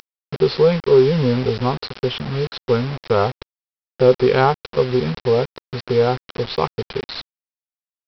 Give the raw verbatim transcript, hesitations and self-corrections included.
This link or union does not sufficiently explain the fact that the act of the intellect is the act of Socrates.